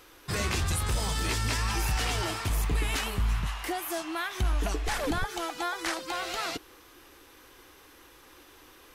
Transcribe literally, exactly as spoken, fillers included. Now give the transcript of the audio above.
Baby, just pump it. Cause of my hump, my hump, my hump, my hump.